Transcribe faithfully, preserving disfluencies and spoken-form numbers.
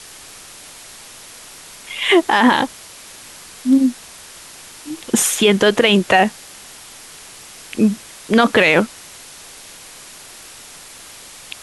Ajá. Ciento treinta. No creo.